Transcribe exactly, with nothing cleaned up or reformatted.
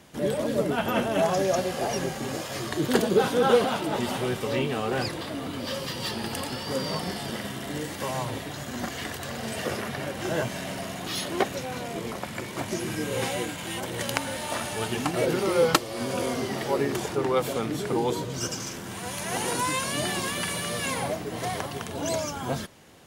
Die strooit toch in, hoor. Wat is de reference groot?